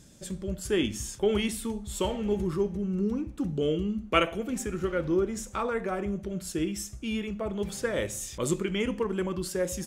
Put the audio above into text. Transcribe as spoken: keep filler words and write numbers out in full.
um ponto seis. Com isso, só um novo jogo muito bom para convencer os jogadores a largarem um ponto seis e irem para o novo C S. Mas o primeiro problema do C S